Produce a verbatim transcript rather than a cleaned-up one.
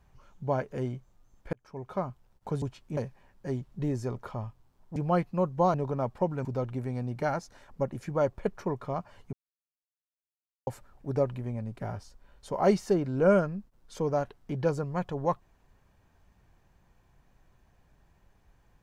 buy a petrol car because which is a diesel car. You might not buy, and you're going to have a problem without giving any gas. But if you buy a petrol car, you off without giving any gas. So I say learn so that it doesn't matter what